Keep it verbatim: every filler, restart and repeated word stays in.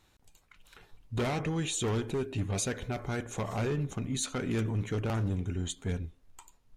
Dadurch sollte die Wasserknappheit vor allem von Israel und Jordanien gelöst werden.